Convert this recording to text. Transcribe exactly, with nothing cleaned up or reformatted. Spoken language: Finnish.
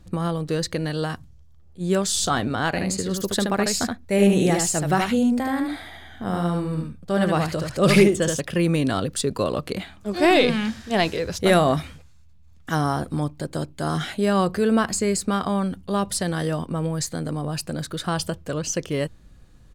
Mä haluan työskennellä jossain määrin sisustuksen parissa. Teini-iässä vähintään. Um, toinen vaihtoehto oli itse asiassa kriminaalipsykologi. Okei, okay. mm. mielenkiintoista. Joo, uh, mutta tota, joo, kyllä mä siis mä oon lapsena jo, mä muistan tämän vastaan joskus haastattelussakin, että